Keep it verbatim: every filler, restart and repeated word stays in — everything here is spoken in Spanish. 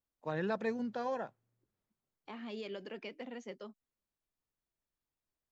¿Cuál es la pregunta ahora? Ajá, y el otro que te recetó.